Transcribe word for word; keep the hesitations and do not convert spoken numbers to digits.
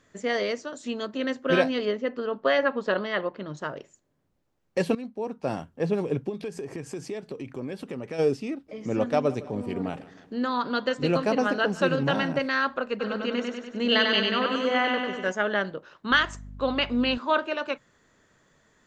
de eso, si no tienes pruebas Mira, ni evidencia, tú no puedes acusarme de algo que no sabes. eso no importa. Eso no- el punto es que es cierto. Y con eso que me acaba de decir, me lo Eso no acabas de importa. confirmar. No, no te Me estoy lo acabas de confirmando absolutamente confirmar. nada porque tú no tienes ni la menor idea de lo que estás hablando. Max come mejor que lo que